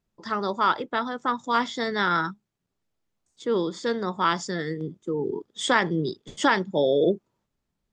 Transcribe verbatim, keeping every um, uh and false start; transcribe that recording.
汤的话，一般会放花生啊，就生的花生，就蒜米、蒜头，